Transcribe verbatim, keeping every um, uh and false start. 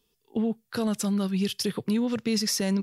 hoe kan het dan dat we hier terug opnieuw over bezig zijn?